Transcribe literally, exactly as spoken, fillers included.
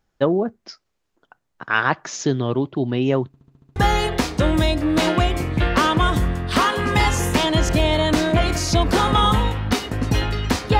دوت عكس ناروتو مية و... Don't make me wait. I'm a hot mess and it's getting late, so come on.